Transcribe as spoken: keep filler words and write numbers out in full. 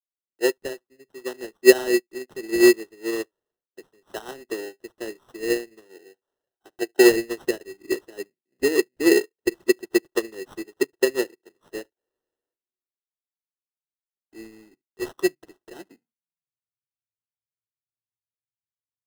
Esta crisis ya me hacía difícil ir pensando qué está diciendo. Aparte ahí me decía, ¿qué estoy tratando de decir? Estoy tratando de reconocer. Y es complicado.